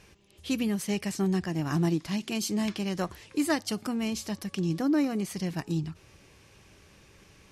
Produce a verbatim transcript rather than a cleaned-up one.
日々の生活の中ではあまり体験しないけれど、いざ直面した時にどのようにすればいいのか。